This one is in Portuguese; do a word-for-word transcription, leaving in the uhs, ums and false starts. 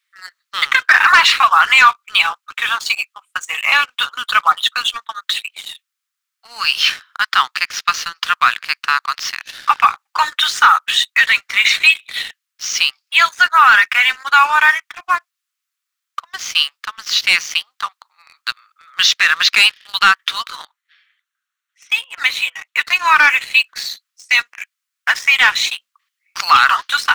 É mais falar, nem a opinião, porque eu já sei o que é que vou fazer. É no, no trabalho, as coisas não estão muito fixes. Ui, então, o que é que se passa no trabalho? O que é que está a acontecer? Opa, como tu sabes, eu tenho três filhos. Sim. E eles agora querem mudar o horário de trabalho. Como assim? Então, mas isto é assim? Então, mas espera, mas querem mudar tudo? Sim, imagina, eu tenho um horário fixo, sempre, a sair às cinco. Claro. E, bom, tu sabes.